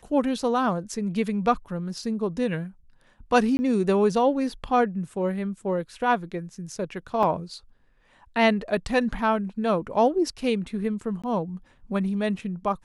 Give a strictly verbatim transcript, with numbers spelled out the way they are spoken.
quarter's allowance in giving Buckram a single dinner, but he knew there was always pardon for him for extravagance in such a cause, and a ten-pound note always came to him from home when he mentioned Buckram.